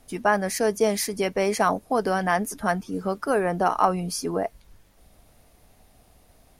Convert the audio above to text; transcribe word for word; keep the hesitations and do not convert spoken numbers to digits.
举办的射箭世界杯上获得男子团体和个人的奥运席位。